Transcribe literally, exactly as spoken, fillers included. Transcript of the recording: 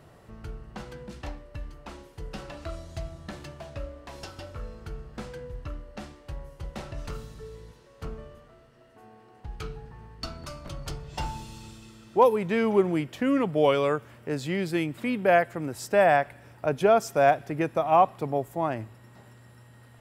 What we do when we tune a boiler is using feedback from the stack, adjust that to get the optimal flame.